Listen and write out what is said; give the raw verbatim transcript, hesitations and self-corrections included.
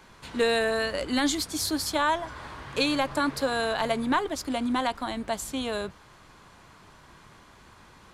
Le, l'injustice sociale et l'atteinte à l'animal, parce que l'animal a quand même passé... Euh,